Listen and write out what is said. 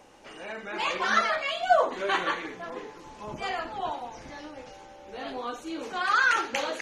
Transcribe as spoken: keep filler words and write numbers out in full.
मैं मैं नहीं हूँ। चलो चलो मैं मौसी हूँ।